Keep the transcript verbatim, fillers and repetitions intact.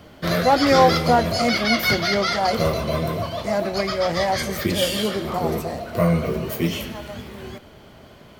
From your front entrance of your gate down to where your house is, fish, a little bit past that. Prone over the fish.